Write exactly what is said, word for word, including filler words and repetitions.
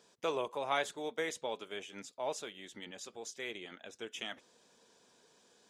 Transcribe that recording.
The local high school baseball divisions also use Municipal Stadium as their championship.